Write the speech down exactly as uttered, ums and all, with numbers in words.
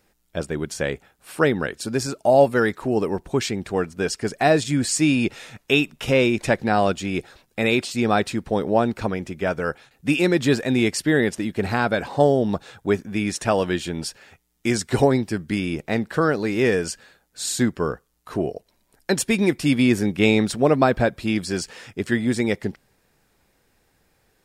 as they would say, frame rate. So this is all very cool that we're pushing towards this, because as you see eight K technology and H D M I two point one coming together, the images and the experience that you can have at home with these televisions is going to be, and currently is, super cool. And speaking of T Vs and games, one of my pet peeves is if you're using a computer